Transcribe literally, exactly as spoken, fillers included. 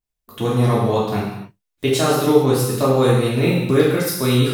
Турні роботи. Під час Другої світової війни Биркерс поїхав